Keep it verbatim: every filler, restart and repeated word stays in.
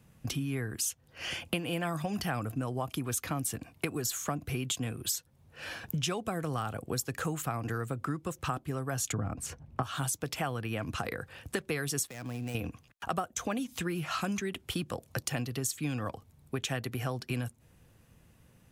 years. And in our hometown of Milwaukee, Wisconsin, it was front page news. Joe Bartolotta was the co-founder of a group of popular restaurants, a hospitality empire that bears his family name. About twenty-three hundred people attended his funeral, which had to be held in a